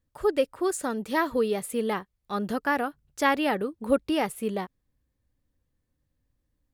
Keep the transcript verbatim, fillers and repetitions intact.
ଦେଖୁ ଦେଖୁ ସନ୍ଧ୍ୟା ହୋଇ ଆସିଲା, ଅନ୍ଧକାର ଚାରିଆଡ଼ୁ ଘୋଟି ଆସିଲା ।